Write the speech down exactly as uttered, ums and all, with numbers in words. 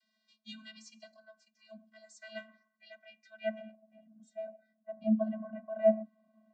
y una visita con anfitrión a la sala de la prehistòria del, del museu. También podremos recorrer